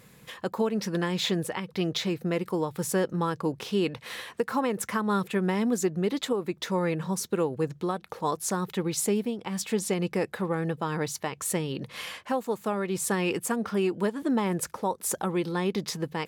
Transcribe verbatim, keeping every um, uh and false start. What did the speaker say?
According to the nation's acting Chief Medical Officer, Michael Kidd, the comments come after a man was admitted to a Victorian hospital with blood clots after receiving AstraZeneca coronavirus vaccine. Health authorities say it's unclear whether the man's clots are related to the vaccine.